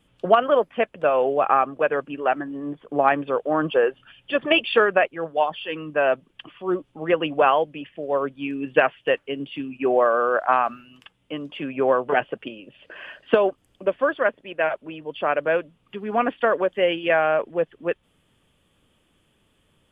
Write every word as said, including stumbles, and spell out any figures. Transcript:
One little tip, though, um, whether it be lemons, limes, or oranges, just make sure that you're washing the fruit really well before you zest it into your um, into your recipes. So the first recipe that we will chat about, do we want to start with a uh, with with